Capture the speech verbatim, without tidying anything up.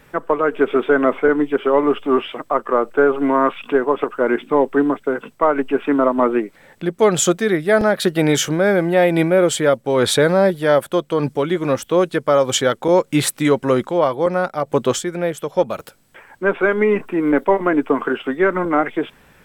Πολλά και σε σένα, Θέμη, και σε όλους τους ακροατές μας, και εγώ σε ευχαριστώ που είμαστε πάλι και σήμερα μαζί. Λοιπόν, Σωτήρη, για να ξεκινήσουμε με μια ενημέρωση από εσένα για αυτό τον πολύ γνωστό και παραδοσιακό ιστιοπλοϊκό αγώνα από το Σίδνεϊ στο Χόμπαρτ. Ναι, Θέμη, την επόμενη των Χριστουγέννων άρχισε